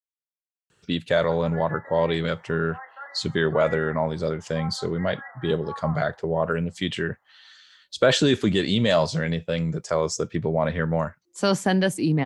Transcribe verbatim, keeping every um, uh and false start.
beef cattle and water quality after severe weather and all these other things. So we might be able to come back to water in the future, especially if we get emails or anything that tell us that people want to hear more. So send us email.